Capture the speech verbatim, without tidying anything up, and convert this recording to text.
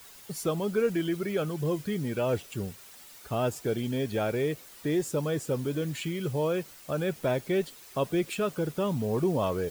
સમગ્ર ડિલિવરી અનુભવથી નિરાશ છું, ખાસ કરીને જ્યારે તે સમય સંવેદનશીલ હોય અને પેકેજ અપેક્ષા કરતાં મોડું આવે.